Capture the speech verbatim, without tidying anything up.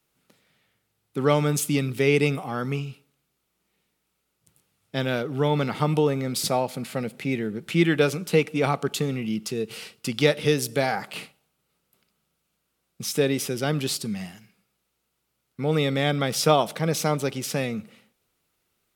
The Romans, the invading army, and a Roman humbling himself in front of Peter. But Peter doesn't take the opportunity to, to get his back. Instead, he says, I'm just a man. I'm only a man myself. Kind of sounds like he's saying,